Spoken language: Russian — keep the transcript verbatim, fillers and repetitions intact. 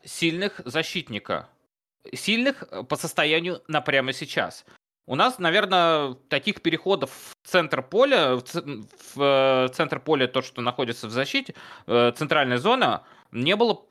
сильных защитника. Сильных по состоянию на прямо сейчас. У нас, наверное, таких переходов в центр поля, в центр поля, то, что находится в защите, центральная зона, не было